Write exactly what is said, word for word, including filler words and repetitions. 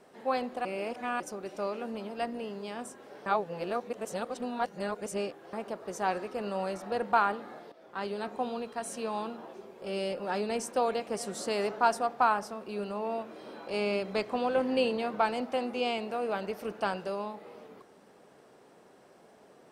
encuentra que sobre todo los niños y las niñas aún que a pesar de que no es verbal, hay una comunicación, eh, hay una historia que sucede paso a paso y uno eh, ve cómo los niños van entendiendo y van disfrutando